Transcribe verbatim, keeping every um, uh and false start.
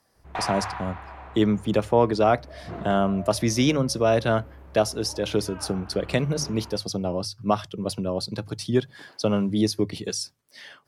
Das heißt, äh, eben wie davor gesagt, ähm, was wir sehen und so weiter, das ist der Schlüssel zum, zur Erkenntnis, nicht das, was man daraus macht und was man daraus interpretiert, sondern wie es wirklich ist.